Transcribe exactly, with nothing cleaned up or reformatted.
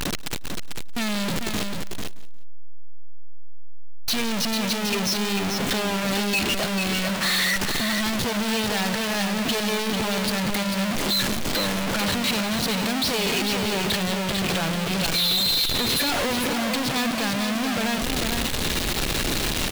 जी जी जी जी जी तो हम सभी राधा रानी के लिए बहुत जाते हैं, तो काफ़ी फेमस एकदम से ये भी एक गाना इसका, और उनके साथ गाना में बड़ा